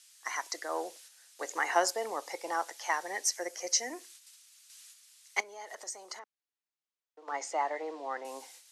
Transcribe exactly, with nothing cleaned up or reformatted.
I have to go with my husband. We're picking out the cabinets for the kitchen. And yet, at the same time, my Saturday morning